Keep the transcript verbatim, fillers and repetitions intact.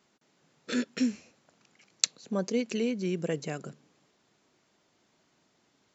смотреть леди и бродяга